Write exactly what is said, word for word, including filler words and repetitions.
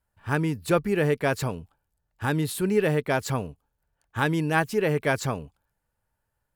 हामी जपीरहेका छौँ, हामी सुनिरहेका छौँ, हामी नाचिरहेका छौँ।